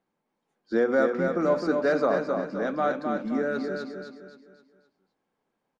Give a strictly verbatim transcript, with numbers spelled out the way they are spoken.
There were people of the desert that lemma to hear this.